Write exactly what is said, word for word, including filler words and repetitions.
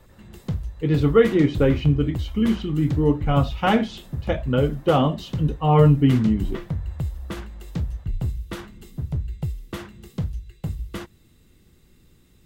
It is a radio station that exclusively broadcasts house, techno, dance and R and B music.